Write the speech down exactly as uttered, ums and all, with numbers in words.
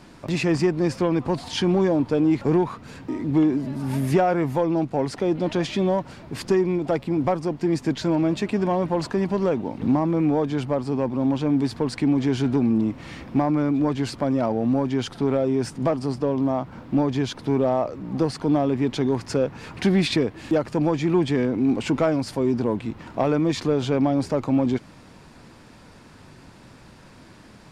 Dzisiaj z jednej strony podtrzymują ten ich ruch jakby wiary w wolną Polskę, a jednocześnie no, w tym takim bardzo optymistycznym momencie, kiedy mamy Polskę niepodległą. Mamy młodzież bardzo dobrą, możemy być z polskiej młodzieży dumni. Mamy młodzież wspaniałą, młodzież, która jest bardzo zdolna, młodzież, która doskonale wie, czego chce. Oczywiście, jak to młodzi ludzie szukają swojej drogi, ale myślę, że mając taką młodzież,